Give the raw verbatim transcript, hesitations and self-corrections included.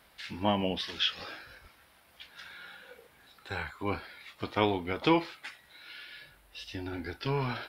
Мама услышала. Так, вот потолок готов. Стена готова.